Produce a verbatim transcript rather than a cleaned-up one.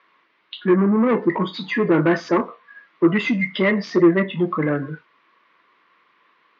Le monument était constitué d'un bassin au-dessus duquel s'élevait une colonne.